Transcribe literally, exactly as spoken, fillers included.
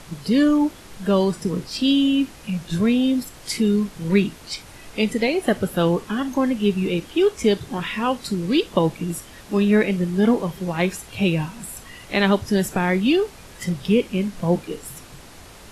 Do goals to achieve and dreams to reach. In today's episode, I'm going to give you a few tips on how to refocus when you're in the middle of life's chaos. And I hope to inspire you to get in focus.